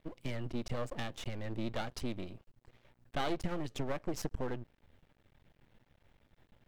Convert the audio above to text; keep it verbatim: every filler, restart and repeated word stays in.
and details at cham m v dot t v. Valuetown is directly supported